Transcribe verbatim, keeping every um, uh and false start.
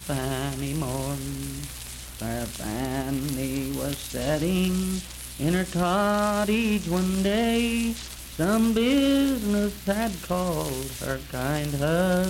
Fanny-mon. Fair Fanny was setting in her cottage one day. Some business had called her kind husband.